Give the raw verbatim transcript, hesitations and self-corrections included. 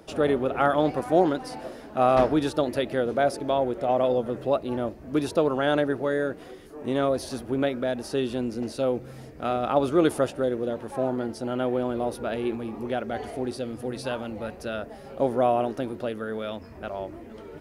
Frustrated with our own performance. Uh, we just don't take care of the basketball. We thought all over the play, you know, we just throw it around everywhere. You know, it's just we make bad decisions, and so uh, I was really frustrated with our performance. And I know we only lost by eight, and we, we got it back to forty-seven forty-seven. But uh, overall, I don't think we played very well at all.